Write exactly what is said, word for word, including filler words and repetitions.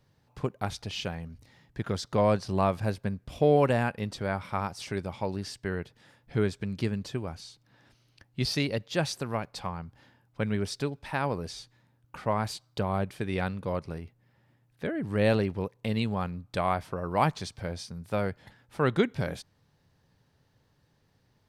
put us to shame, because God's love has been poured out into our hearts through the Holy Spirit who has been given to us. You see, at just the right time, when we were still powerless, Christ died for the ungodly. Very rarely will anyone die for a righteous person, though for a good person.